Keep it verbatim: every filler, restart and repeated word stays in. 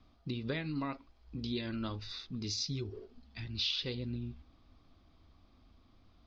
The event marked the end of the Sioux and Cheyenne